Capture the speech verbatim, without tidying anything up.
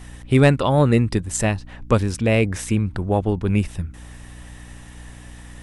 He went on into the set, but his legs seemed to wobble beneath him.